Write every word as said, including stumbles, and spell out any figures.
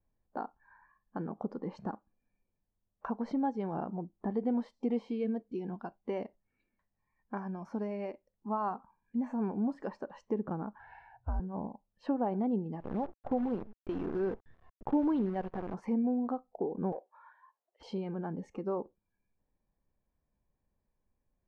たあのことでした。鹿児島人はもう誰でも知ってる シーエム っていうのがあって、あの、それは、皆さんももしかしたら知ってるかな？あの、将来何になるの？公務員っていう、公務員になるための専門学校の シーエム なんですけど、